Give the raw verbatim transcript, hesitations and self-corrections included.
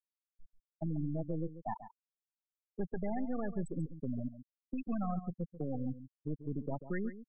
and then never looked back. With the banjo as his instrument, Pete went on to perform with Woody Guthrie,